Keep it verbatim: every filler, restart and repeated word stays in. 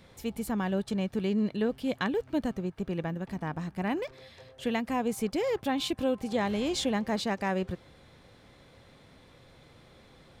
විත්ති සමාලෝචනය තුළින් ලෝකයේ අලුත්ම තතු විත්ති පිළිබඳව කතා බහ කරන්න ශ්‍රී ලංකාවේ සිට ප්‍රංශ ප්‍රවෘත්ති ජාලයේ ශ්‍රී ලංකා ශාඛාවේ